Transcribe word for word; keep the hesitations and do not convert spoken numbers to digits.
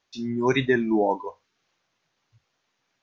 signori del luogo.